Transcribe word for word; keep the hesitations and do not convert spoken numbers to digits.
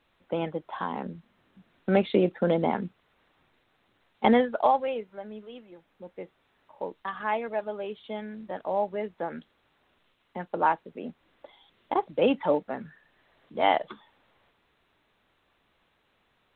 Standard Time. So make sure you tune in then. And as always, let me leave you with this quote: a higher revelation than all wisdoms and philosophy. That's Beethoven. Yes.